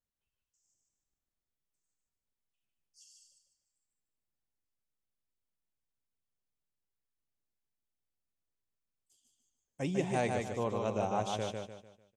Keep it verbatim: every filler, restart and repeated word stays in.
أي حاجة، فطار غدا عشاء.